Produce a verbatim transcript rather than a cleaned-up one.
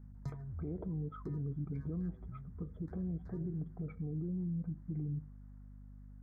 При этом мы исходим из убежденности, что процветание и стабильность в нашем регионе неразделимы.